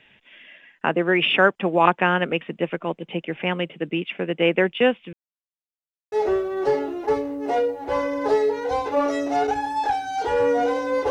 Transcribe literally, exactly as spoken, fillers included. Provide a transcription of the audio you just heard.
Uh, they're very sharp to walk on. It makes it difficult to take your family to the beach for the day. They're just